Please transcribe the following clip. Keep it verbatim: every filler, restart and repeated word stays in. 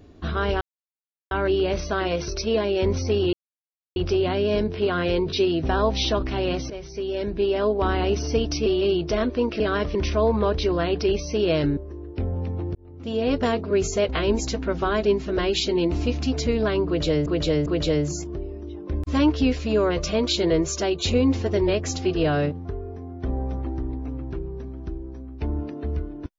hi resistance damping valve shock assemblyacte damping key control module A D C M. The Airbag Reset aims to provide information in fifty-two languages. Thank you for your attention and stay tuned for the next video.